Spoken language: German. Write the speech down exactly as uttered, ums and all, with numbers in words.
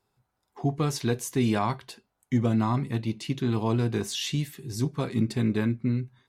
Hoopers letzte Jagd übernahm er die Titelrolle des Chief Superintendenten